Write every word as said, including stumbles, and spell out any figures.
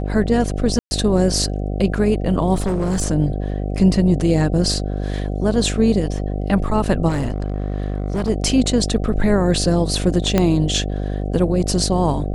Her death presents to us a great and awful lesson, continued the abbess. Let us read it and profit by it. Let it teach us to prepare ourselves for the change that awaits us all.